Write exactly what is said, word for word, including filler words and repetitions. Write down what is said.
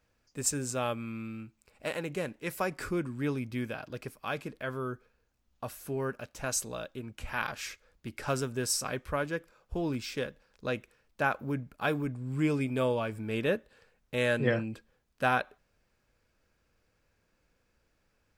This is, um, and, and again, if I could really do that, like if I could ever afford a Tesla in cash because of this side project, holy shit, like that would, I would really know I've made it. And yeah. that